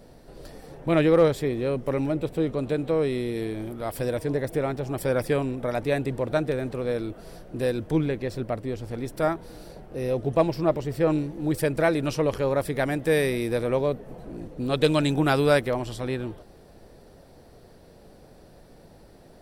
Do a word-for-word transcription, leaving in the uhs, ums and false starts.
Bueno, yo creo que sí, yo por el momento estoy contento y la Federación de Castilla-La Mancha es una federación relativamente importante dentro del, del puzzle que es el Partido Socialista. Eh, ocupamos una posición muy central y no solo geográficamente y desde luego no tengo ninguna duda de que vamos a salir